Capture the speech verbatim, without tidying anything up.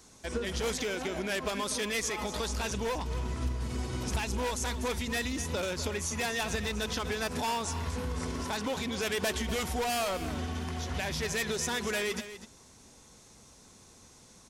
Une chose que, que vous n'avez pas mentionné, c'est contre Strasbourg. Strasbourg, cinq fois finaliste euh, sur les six dernières années de notre championnat de France. Strasbourg qui nous avait battu deux fois, euh, chez elle de cinq, vous l'avez dit.